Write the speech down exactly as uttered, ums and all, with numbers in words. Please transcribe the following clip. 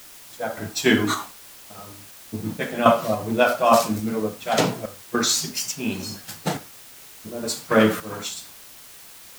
chapter two. Um, we'll be picking up, uh, we left off in the middle of chapter, uh, verse sixteen. Let us pray first.